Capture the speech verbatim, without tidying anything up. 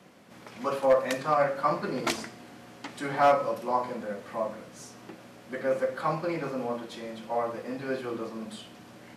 but for entire companies to have a block in their progress, because the company doesn't want to change or the individual doesn't